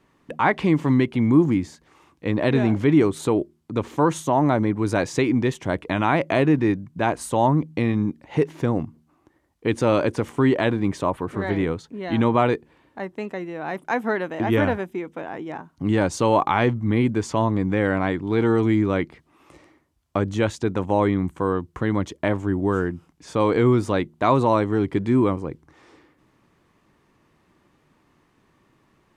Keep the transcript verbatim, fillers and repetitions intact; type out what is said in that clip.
I came from making movies and editing yeah. videos, so the first song I made was that Satan diss track, and I edited that song in Hit Film. It's a it's a free editing software for right. videos. Yeah. You know about it? I think I do. I've, I've heard of it. I've yeah. heard of a few, but uh, yeah. Yeah, so I've made the song in there, and I literally, like, adjusted the volume for pretty much every word. So it was, like, that was all I really could do. I was like,